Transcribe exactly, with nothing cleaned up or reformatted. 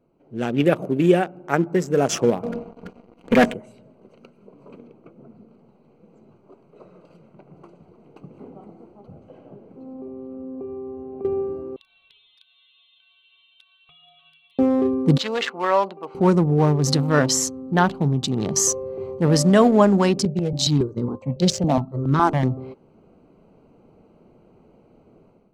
la vida judía antes de la Shoah. Gracias. The Jewish world before the war was diverse, not homogeneous. There was no one way to be a Jew. They were traditional and modern.